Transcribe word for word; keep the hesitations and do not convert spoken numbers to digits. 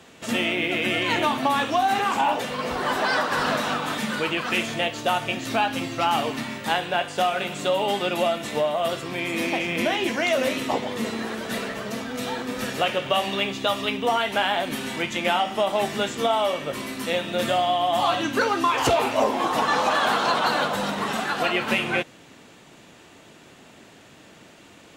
See? They're not my words! Oh. With your fishnet stocking strapping trout and that sardine soul that once was me. It's me, really? Oh. Like a bumbling, stumbling blind man reaching out for hopeless love in the dark. Oh, you ruined my song! Oh. With your fingers